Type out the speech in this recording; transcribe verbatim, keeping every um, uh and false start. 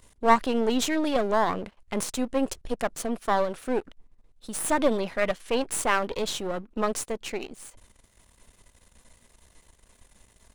Walking leisurely along, and stooping to pick up some fallen fruit, he suddenly heard a faint sound issue amongst the trees.